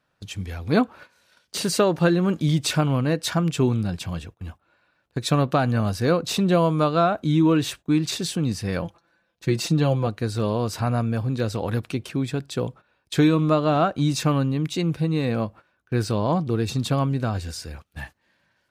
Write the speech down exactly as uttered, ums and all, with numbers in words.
준비하고요. 칠사오팔님은 이찬원의 참 좋은 날 청하셨군요. 백천오빠 안녕하세요. 친정엄마가 이월 십구일 칠순이세요. 저희 친정엄마께서 사남매 혼자서 어렵게 키우셨죠. 저희 엄마가 이찬원님 찐팬이에요. 그래서 노래 신청합니다 하셨어요. 네.